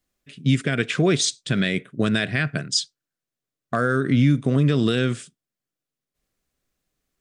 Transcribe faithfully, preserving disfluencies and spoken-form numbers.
you've got a choice to make when that happens. Are you going to live